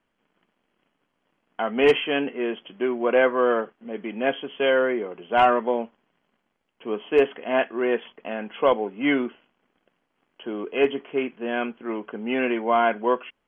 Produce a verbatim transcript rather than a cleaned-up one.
Our mission is to do whatever may be necessary or desirable to assist at-risk and troubled youth, to educate them through community-wide workshops